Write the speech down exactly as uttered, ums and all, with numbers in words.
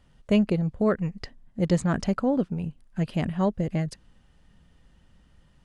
think it important. It does not take hold of me. I can't help it. And